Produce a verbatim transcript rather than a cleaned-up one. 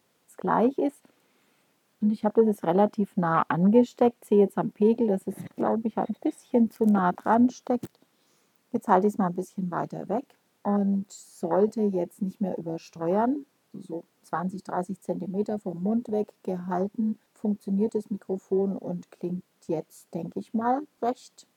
gleich ist. Und ich habe das jetzt relativ nah angesteckt. Sehe jetzt am Pegel, dass es, glaube ich, ein bisschen zu nah dran steckt. Jetzt halte ich es mal ein bisschen weiter weg und sollte jetzt nicht mehr übersteuern. So zwanzig, dreißig Zentimeter vom Mund weg gehalten, funktioniert das Mikrofon und klingt jetzt, denke ich mal, recht